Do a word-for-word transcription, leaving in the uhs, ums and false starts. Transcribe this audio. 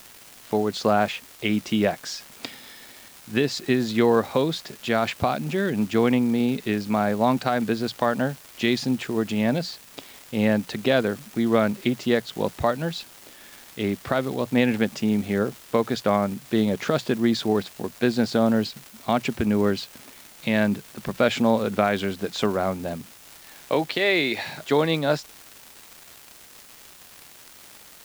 forward slash ATX. This is your host, Josh Pottinger, and joining me is my longtime business partner, Jason Georgianis, and together we run A T X Wealth Partners, a private wealth management team here focused on being a trusted resource for business owners, entrepreneurs, and the professional advisors that surround them. Okay, joining us